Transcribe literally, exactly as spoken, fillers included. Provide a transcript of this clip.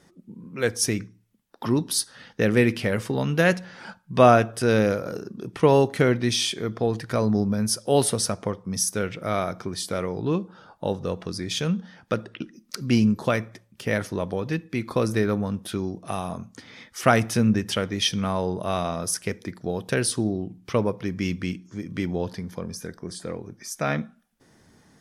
let's say, groups. They're very careful on that. But uh, pro-Kurdish uh, political movements also support Mister Uh, Kılıçdaroğlu of the opposition, but being quite careful about it because they don't want to um, frighten the traditional uh, skeptic voters who will probably be, be, be voting for Mister Kılıçdaroğlu this time.